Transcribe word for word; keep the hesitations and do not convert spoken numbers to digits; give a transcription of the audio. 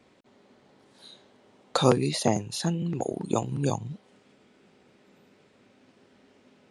佢成身毛茸茸